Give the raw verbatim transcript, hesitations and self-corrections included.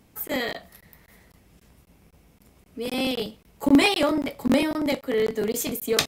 ウェイ、米読んで米読んでくれると嬉しいですよ。